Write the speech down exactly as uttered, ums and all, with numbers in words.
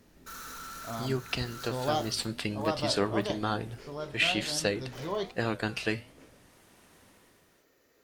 Um, You can't so offer lot, me something that is already okay. mine, so the chief said, arrogantly.